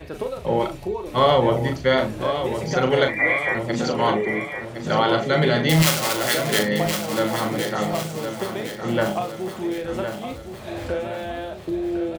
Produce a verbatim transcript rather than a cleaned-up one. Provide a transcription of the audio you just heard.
انت تقدر هو اه هو جديد فعلا، اه هو بس انا بقول لك انا ما بحبش اسمعه على طول. لو على الافلام القديمه لو بحب يعني ده محمد سعد. لا